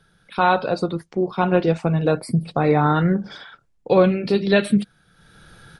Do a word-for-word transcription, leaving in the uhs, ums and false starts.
Grad, also das Buch handelt ja von den letzten zwei Jahren. Und die letzten